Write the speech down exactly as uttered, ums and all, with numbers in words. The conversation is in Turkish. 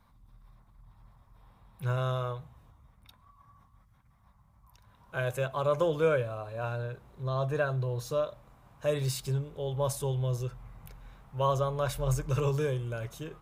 Ha, evet, yani arada oluyor ya. Yani nadiren de olsa her ilişkinin olmazsa olmazı. Bazı anlaşmazlıklar oluyor illaki.